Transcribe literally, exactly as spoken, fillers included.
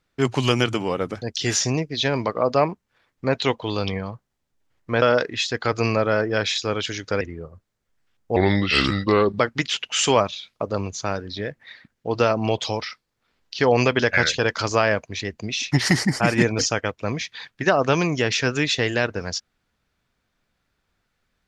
Ve kullanırdı bu arada. Ya kesinlikle canım, bak adam metro kullanıyor. Metro işte kadınlara, yaşlılara, çocuklara veriyor. Onun Evet. dışında Bak bir tutkusu var adamın sadece. O da motor. Ki onda bile kaç Evet. kere kaza yapmış etmiş. Her yerini sakatlamış. Bir de adamın yaşadığı şeyler de mesela.